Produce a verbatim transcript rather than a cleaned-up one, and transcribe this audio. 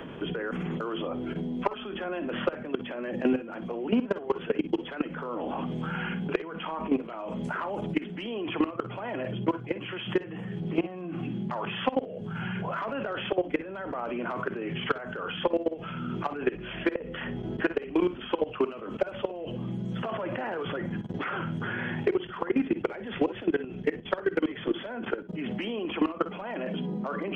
was there. There was a first lieutenant and a second lieutenant, and then I believe there was a lieutenant colonel. They were talking about how these beings from another planet were interested in our soul. How did our soul get in our body, and how could they extract our soul? How did it fit? Could they move the soul to another vessel? Stuff like that. It was like, it was crazy, but I just listened, and it started to make some sense that these beings from another planet are interested